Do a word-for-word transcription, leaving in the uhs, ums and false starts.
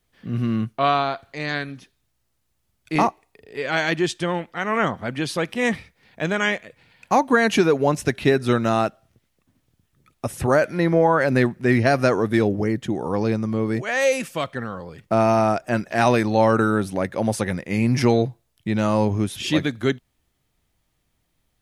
Mm-hmm. Uh, and it, I, I just don't, I don't know. I'm just like, eh. And then I... I'll grant you that once the kids are not a threat anymore, and they they have that reveal way too early in the movie. Way fucking early. Uh, and Allie Larder is like almost like an angel, you know, who's... She like, the good...